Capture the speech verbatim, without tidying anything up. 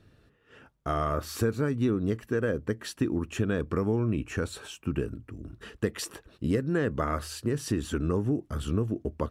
a seřadil některé texty určené pro volný čas studentům. Text jedné básně si znovu a znovu opakoval